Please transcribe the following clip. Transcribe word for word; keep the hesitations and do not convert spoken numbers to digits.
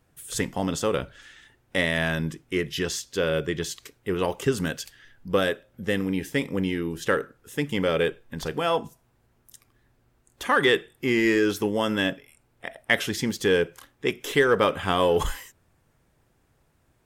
Saint Paul, Minnesota. And it just, uh, they just, it was all kismet. But then when you think, when you start thinking about it, it's like, well, Target is the one that actually seems to, they care about how